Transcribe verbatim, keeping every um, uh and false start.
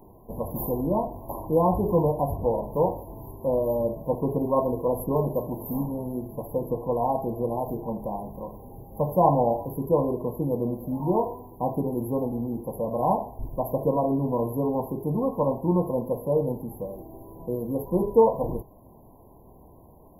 pasticceria, e anche come asporto eh, per quel che riguarda le colazioni, cappuccini, caffè, cioccolato, gelati e quant'altro. Facciamo, effettuiamo delle consegne a domicilio anche nelle zone limitrofe a Bra, basta chiamare il numero zero uno sette due quarantuno trentasei ventisei e vi aspetto perché